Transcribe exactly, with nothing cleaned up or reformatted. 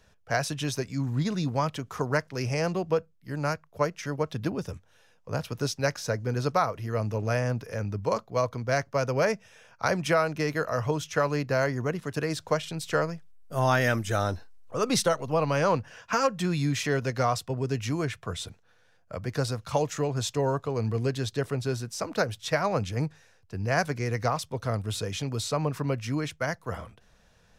passages that you really want to correctly handle, but you're not quite sure what to do with them. Well, that's what this next segment is about here on The Land and the Book. Welcome back, by the way. I'm John Gauger, our host, Charlie Dyer. You ready for today's questions, Charlie? Oh, I am, John. Well, let me start with one of my own. How do you share the gospel with a Jewish person? Uh, because of cultural, historical, and religious differences, it's sometimes challenging to navigate a gospel conversation with someone from a Jewish background.